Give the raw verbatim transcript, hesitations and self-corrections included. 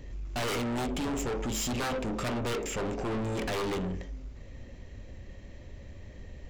I am waiting for Priscilla to come back from Coney Island.